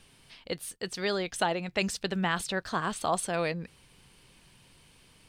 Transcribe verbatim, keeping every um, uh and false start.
It's it's really exciting. And thanks for the master class also in